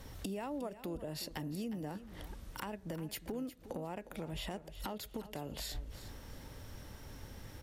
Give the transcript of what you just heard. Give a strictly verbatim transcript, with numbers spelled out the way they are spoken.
Hi ha obertures amb llinda, arc de mig punt o arc rebaixat als portals.